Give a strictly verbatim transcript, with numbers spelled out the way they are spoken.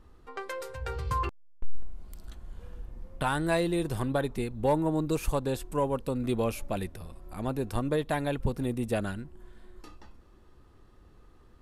টাঙ্গাইলের ধনবাড়িতে বঙ্গবন্ধু স্বদেশ প্রবর্তন দিবস পালিত। আমাদের ধনবাড়ি টাঙ্গাইল প্রতিনিধি জানান,